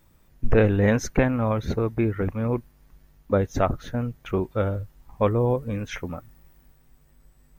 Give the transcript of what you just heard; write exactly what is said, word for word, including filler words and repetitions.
The lens can also be removed by suction through a hollow instrument.